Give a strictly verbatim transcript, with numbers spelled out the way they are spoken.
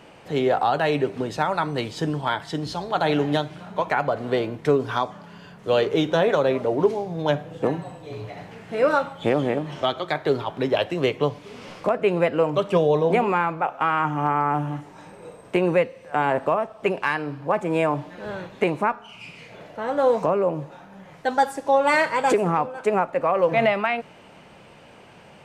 Thì ở đây được mười sáu năm thì sinh hoạt, sinh sống ở đây luôn Nhân. Có cả bệnh viện, trường học, rồi y tế rồi đầy đủ đúng không em? Đúng. Hiểu không? Hiểu, hiểu. Và có cả trường học để dạy tiếng Việt luôn. Có tiếng Việt luôn. Có chùa luôn. Nhưng mà à, à, tiếng Việt à, có tiếng Anh quá là nhiều. À. Tiếng Pháp có luôn. Có luôn. Tempat sekolah ada. Trường học, trường học thì có luôn. Cái này mấy anh